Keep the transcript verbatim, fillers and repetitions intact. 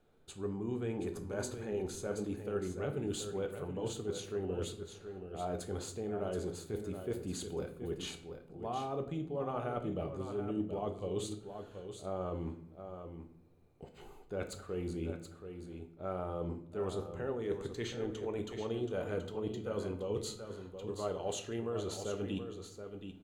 It's removing its best paying seventy thirty revenue split for most of its streamers. Uh, it's going to standardize its fifty fifty split, which a lot of people are not happy about. This is a new blog post. Um, um, that's crazy. That's crazy. Um, there was apparently a petition in twenty twenty that had twenty-two thousand votes to provide all streamers a seventy